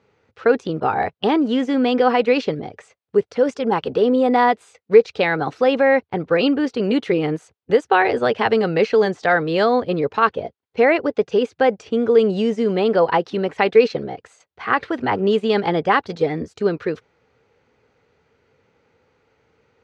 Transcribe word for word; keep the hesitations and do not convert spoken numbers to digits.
protein bar, and yuzu mango hydration mix. With toasted macadamia nuts, rich caramel flavor, and brain-boosting nutrients, this bar is like having a Michelin star meal in your pocket. Pair it with the taste bud-tingling yuzu mango I Q Mix hydration mix, packed with magnesium and adaptogens to improve